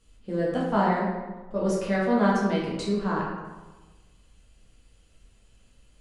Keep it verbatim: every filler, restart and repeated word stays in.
He lit the fire, but was careful not to make it too hot.